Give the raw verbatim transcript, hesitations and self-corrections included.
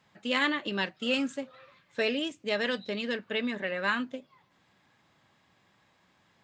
Tatiana y Martiense, feliz de haber obtenido el premio relevante